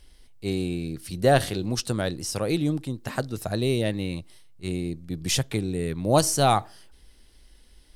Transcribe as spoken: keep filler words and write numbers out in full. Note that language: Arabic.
في داخل المجتمع الإسرائيلي يمكن التحدث عليه يعني بشكل موسع.